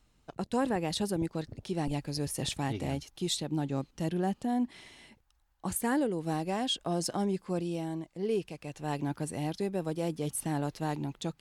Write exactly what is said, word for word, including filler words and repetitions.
A tarvágás az, amikor kivágják az összes fát Igen. egy kisebb-nagyobb területen. A szállalóvágás az, amikor ilyen lékeket vágnak az erdőbe, vagy egy-egy szálat vágnak csak